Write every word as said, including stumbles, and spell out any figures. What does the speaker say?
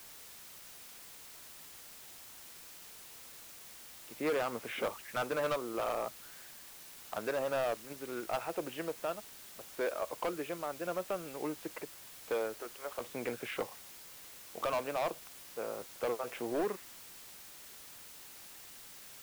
كتير يا عم في الشهر. احنا عندنا هنا ال عندنا هنا بننزل على حسب الجيم بتاعنا، بس اقل جيم عندنا مثلا نقول سكة تلتمية وخمسين جنيه في الشهر، وكانوا عاملين عرض تلات شهور